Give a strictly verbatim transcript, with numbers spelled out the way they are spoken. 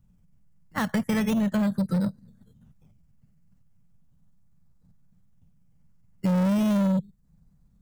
Ah, prefiero diez minutos al futuro. Sí.